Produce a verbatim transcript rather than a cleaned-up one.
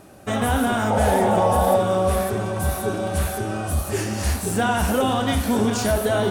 زهرانی کوچه